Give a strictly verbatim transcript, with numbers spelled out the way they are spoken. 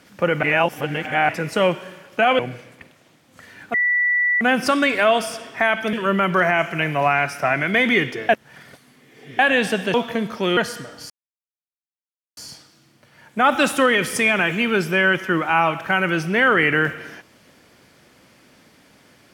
put a elf in the cat. And so that was... And then something else happened, remember happening the last time, and maybe it did. That is that the show concludes Christmas. Not the story of Santa. He was there throughout, kind of as narrator.